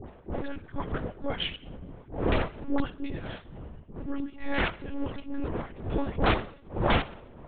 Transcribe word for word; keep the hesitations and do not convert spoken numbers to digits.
and offer the question, what if really have been looking in the right place?